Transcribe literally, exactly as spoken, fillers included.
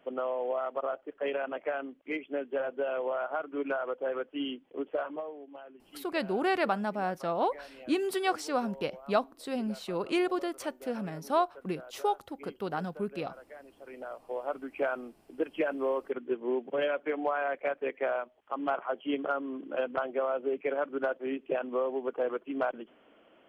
وبراسي قيرانكان جيشنا جادا وهردولا بتايبتي وسامو مالكي 속의 노래를 만나봐야죠. 임준혁 씨와 함께 역주행쇼 일보드 차트 하면서 우리 추억 토크 또 나눠볼게요.